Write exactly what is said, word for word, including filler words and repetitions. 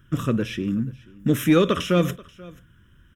החדשים מופיעות עכשיו